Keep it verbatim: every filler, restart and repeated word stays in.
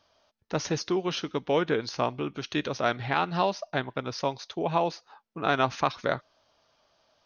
Das historische Gebäudeensemble besteht aus einem Herrenhaus, einem Renaissance-Torhaus und einer Fachwerk.